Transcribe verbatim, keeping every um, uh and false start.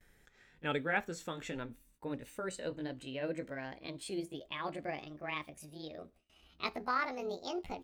Now to graph this function, I'm going to first open up GeoGebra and choose the Algebra and Graphics view. At the bottom in the input